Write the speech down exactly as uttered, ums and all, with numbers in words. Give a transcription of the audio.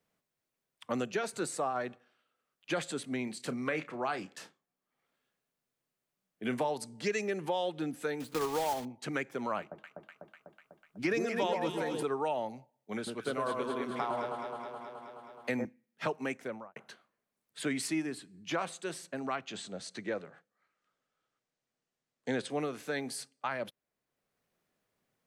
On the justice side, justice means to make right. It involves getting involved in things that are wrong to make them right. Getting involved with things that are wrong when it's within our ability and power and help make them right. So you see this justice and righteousness together. And it's one of the things I have